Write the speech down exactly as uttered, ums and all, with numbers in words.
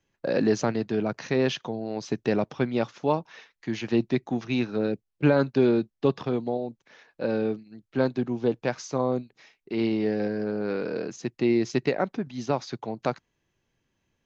euh, les années de la crèche, quand c'était la première fois que je vais découvrir euh, plein de d'autres mondes, euh, plein de nouvelles personnes. Et euh, c'était, c'était un peu bizarre ce contact.